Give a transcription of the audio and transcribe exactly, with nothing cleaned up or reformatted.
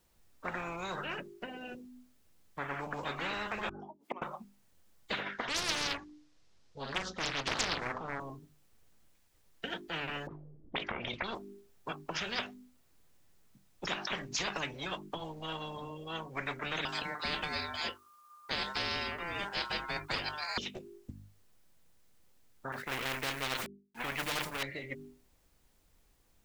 Aduh, mana bobo agama. Walau sekarang kita haram. Kayak gitu, maksudnya nggak kerja lagi, ya Allah, bener-bener harus kayak dan banget, setuju banget sama yang kayak gitu.